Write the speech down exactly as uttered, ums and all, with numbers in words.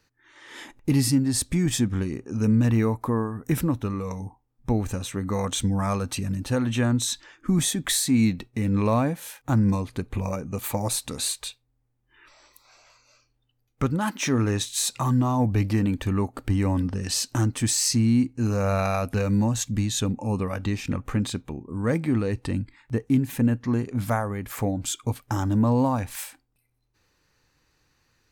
It is indisputably the mediocre, if not the low, both as regards morality and intelligence, who succeed in life and multiply the fastest. But naturalists are now beginning to look beyond this and to see that there must be some other additional principle regulating the infinitely varied forms of animal life.